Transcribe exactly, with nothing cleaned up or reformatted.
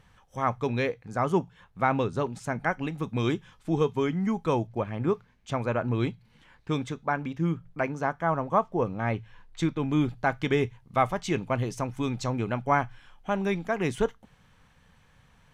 khoa học công nghệ, giáo dục và mở rộng sang các lĩnh vực mới phù hợp với nhu cầu của hai nước trong giai đoạn mới. Thường trực Ban Bí thư đánh giá cao đóng góp của ngài Tsutomu Takebe và phát triển quan hệ song phương trong nhiều năm qua, hoan nghênh các đề xuất